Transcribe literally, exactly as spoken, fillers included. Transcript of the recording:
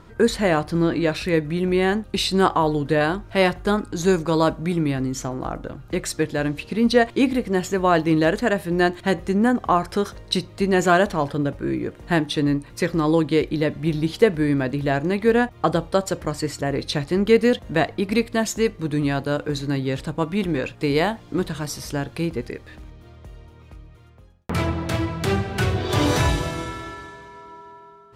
öz həyatını yaşaya bilməyən, işinə aludə, həyatdan zövq ala bilməyən insanlardır. Ekspertlərin fikrincə, Y nəsli valideynləri tərəfindən həddindən artıq ciddi nəzarət altında böyüyüb. Həmçinin texnologiya ilə birlikdə böyümədiklərinə görə adaptasiya prosesləri çətin gedir və Y nəsli bu dünyada özünə yer tapa bilmir, deyə mütəxəssislər qeyd edib.